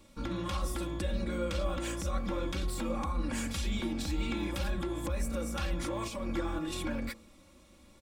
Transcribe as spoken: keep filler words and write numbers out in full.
Hast du denn gehört? Sag mal bitte an G G, weil du weißt, dass ein Draw schon gar nicht mehr kann.